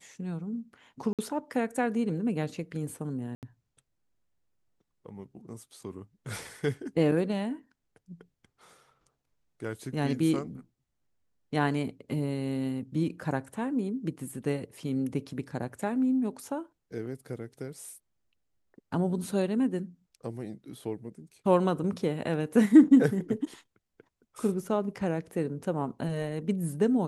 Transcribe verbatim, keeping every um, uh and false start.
Düşünüyorum. Kurgusal bir karakter değilim değil mi? Gerçek bir insanım yani. Ama bu nasıl bir soru? E öyle. Gerçek bir Yani bir insan. yani e, bir karakter miyim? Bir dizide, filmdeki bir karakter miyim yoksa? Evet, karakter. Ama bunu söylemedin. Ama in- sormadın ki. Sormadım ki. Evet. Kurgusal bir karakterim. Tamam. E, bir dizide mi